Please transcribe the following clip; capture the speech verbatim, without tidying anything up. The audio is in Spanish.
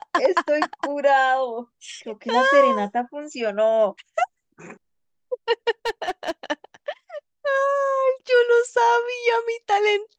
Estoy curado. Creo que la serenata funcionó. Ay, yo no sabía mi talento.